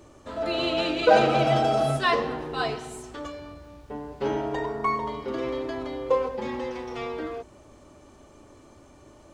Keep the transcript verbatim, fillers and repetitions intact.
Real sacrifice.